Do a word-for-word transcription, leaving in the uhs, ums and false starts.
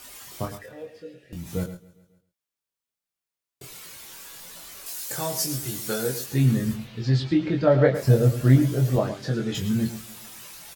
by Carlton P. Bird. Carlton P. Bird Demon is a speaker director of Breathe of Life Television.